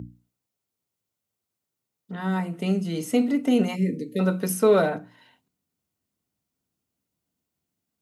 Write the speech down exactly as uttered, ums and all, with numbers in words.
Ah, entendi. Sempre tem, né, quando a pessoa